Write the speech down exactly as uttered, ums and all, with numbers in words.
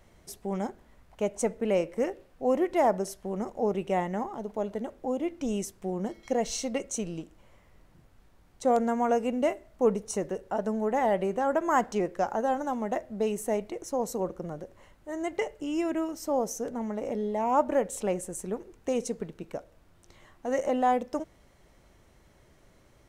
Spoon കെച്ചപ്പിലേക്ക് ഒരു table spoon oregano, അതുപോലെ തന്നെ ഒരു ടീസ്പൂണ് ക്രഷ്ഡ് ചില്ലി, ചുവന്ന മുളകിൻ്റെ പൊടിച്ചത് അതും കൂടെ ആഡ് ചെയ്ത് അവിടെ മാറ്റി വെക്കുക. അതാണ് നമ്മുടെ ബേസായിട്ട് സോസ് കൊടുക്കുന്നത്. എന്നിട്ട് ഈ ഒരു സോസ് നമ്മൾ എല്ലാ ബ്രെഡ് സ്ലൈസസിലും തേച്ച് പിടിപ്പിക്കുക. അത് എല്ലായിടത്തും